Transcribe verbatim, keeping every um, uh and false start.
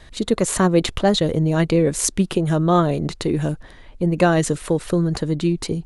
She took a savage pleasure in the idea of speaking her mind to her in the guise of fulfillment of a duty.